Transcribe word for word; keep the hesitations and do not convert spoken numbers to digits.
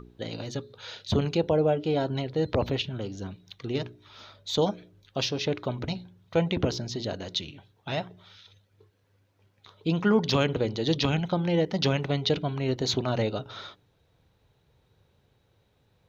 रहेगा। ये सब सुन के पढ़ पढ़ के याद नहीं रहते, प्रोफेशनल एग्जाम। क्लियर। सो एसोसिएट कंपनी ट्वेंटी परसेंट से ज़्यादा चाहिए। आया। इंक्लूड जॉइंट वेंचर, जो जॉइंट कंपनी रहते हैं, जॉइंट वेंचर कंपनी रहते हैं, सुना रहेगा।